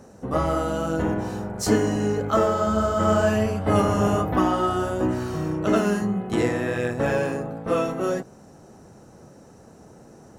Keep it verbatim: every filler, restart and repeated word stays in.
满慈爱和满恩典和